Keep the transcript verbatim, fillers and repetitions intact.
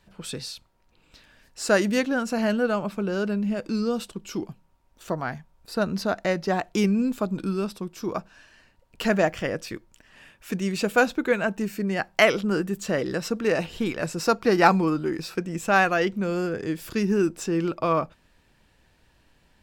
proces. Så i virkeligheden så handlede det om at få lavet den her ydre struktur for mig, sådan så at jeg inden for den ydre struktur kan være kreativ. Fordi hvis jeg først begynder at definere alt ned i detaljer, så bliver jeg helt, altså så bliver jeg modløs, fordi så er der ikke noget øh, frihed til at